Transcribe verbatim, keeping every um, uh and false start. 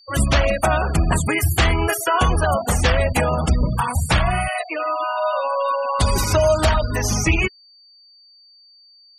As we sing the songs of the Savior, our Savior. So love to see